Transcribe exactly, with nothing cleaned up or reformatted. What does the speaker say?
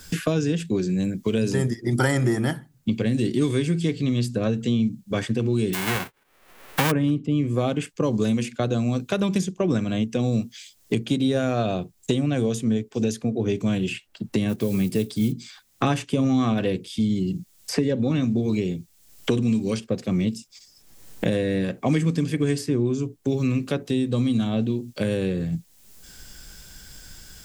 fazer as coisas, né? Por exemplo... Entendi. Empreender, né? Empreender. Eu vejo que aqui na minha cidade tem bastante hamburgueria, porém tem vários problemas, cada um, cada um tem seu problema, né? Então, eu queria ter um negócio meio que pudesse concorrer com as que tem atualmente aqui. Acho que é uma área que seria bom, né? Hambúrguer, todo mundo gosta praticamente. É, ao mesmo tempo, fico receoso por nunca ter dominado... É,